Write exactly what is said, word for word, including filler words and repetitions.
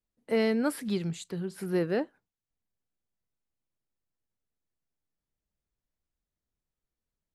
Ee, nasıl girmişti hırsız eve?